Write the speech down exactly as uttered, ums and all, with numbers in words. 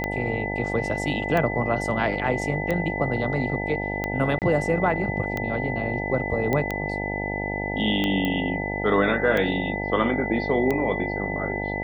que, que fuese así. Y claro, con razón, ahí, ahí sí entendí cuando ella me dijo que no me podía hacer varios porque me iba a llenar el cuerpo de huecos. Y, pero ven acá, ¿y solamente te hizo uno o te hicieron varios?